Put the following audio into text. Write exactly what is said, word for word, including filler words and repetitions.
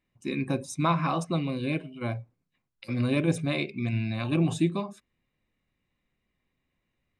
انت تسمعها اصلا من غير من غير اسمها ايه، من غير موسيقى.